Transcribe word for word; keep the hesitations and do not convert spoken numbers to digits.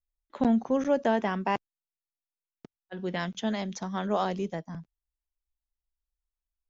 کنکور رو دادم بعد خوشحال بودم چون امتحان رو عالی دادم